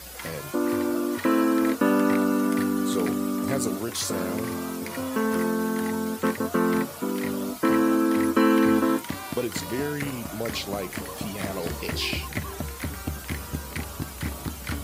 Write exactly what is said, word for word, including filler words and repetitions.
And so it has a rich sound, but it's very much like piano-ish.